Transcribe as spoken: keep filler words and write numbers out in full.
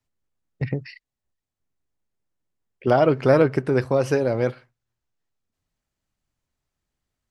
Claro, claro, ¿qué te dejó hacer? A ver.